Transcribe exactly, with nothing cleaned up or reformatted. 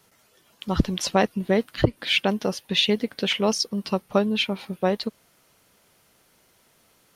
Nach dem Zweiten Weltkrieg stand das beschädigte Schloss unter polnischer Verwaltung.